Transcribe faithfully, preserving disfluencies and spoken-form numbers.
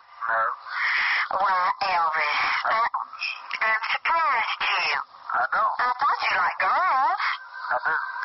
No. Well, Elvis, I, I'm surprised you. I know. I thought you liked girls. I do.